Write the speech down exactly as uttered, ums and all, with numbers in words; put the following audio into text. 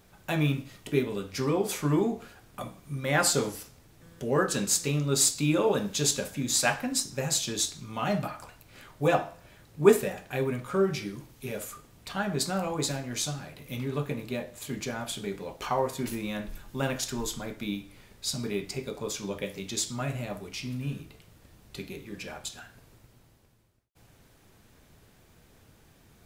I mean, to be able to drill through a massive boards and stainless steel in just a few seconds, that's just mind-boggling. Well, with that, I would encourage you, if time is not always on your side and you're looking to get through jobs to be able to power through to the end, Lennox Tools might be somebody to take a closer look at. They just might have what you need to get your jobs done.